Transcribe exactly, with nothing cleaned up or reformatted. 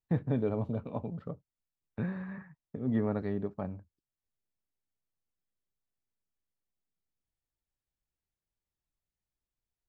Udah lama nggak ngobrol. Gimana kehidupan?